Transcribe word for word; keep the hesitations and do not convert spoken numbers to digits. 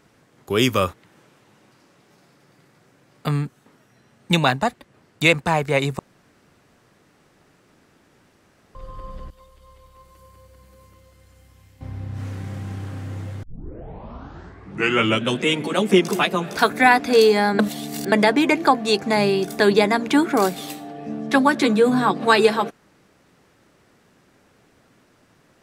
Của Ever. Ừm, nhưng mà anh Bách, giữa Empire và Ever. Đây là lần đầu tiên cô đóng phim có phải không? Thật ra thì uh, mình đã biết đến công việc này từ vài năm trước rồi. Trong quá trình du học, ngoài giờ học